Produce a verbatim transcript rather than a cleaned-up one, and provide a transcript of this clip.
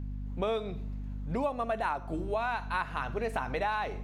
มึงด้วงมามาด่ากูว่าอาหารผู้โดยสารไม่ได้